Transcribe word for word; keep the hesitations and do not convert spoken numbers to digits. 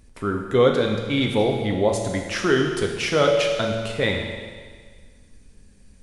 Through good and evil he was to be true to church and king.